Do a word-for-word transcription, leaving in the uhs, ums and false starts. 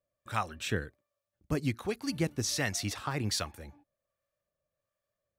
collared shirt, but you quickly get the sense he's hiding something.